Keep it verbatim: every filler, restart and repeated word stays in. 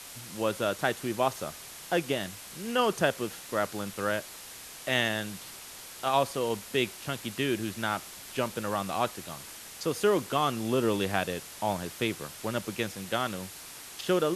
was uh, Tai Tuivasa. Again, no type of grappling threat, and also a big chunky dude who's not jumping around the octagon. So Ciryl Gane literally had it all in his favor. Went up against Ngannou, showed a